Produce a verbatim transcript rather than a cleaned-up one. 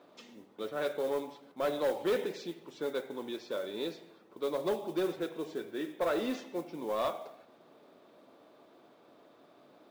Nós já retomamos mais de noventa e cinco por cento da economia cearense, portanto nós não podemos retroceder e para isso continuar